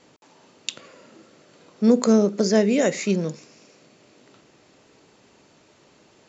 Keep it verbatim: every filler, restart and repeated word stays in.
ну ка позови афину